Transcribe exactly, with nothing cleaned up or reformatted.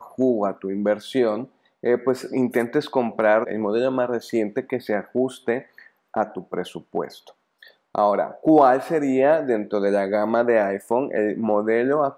jugo a tu inversión, eh, pues intentes comprar el modelo más reciente que se ajuste a tu presupuesto. Ahora, ¿cuál sería dentro de la gama de iPhone el modelo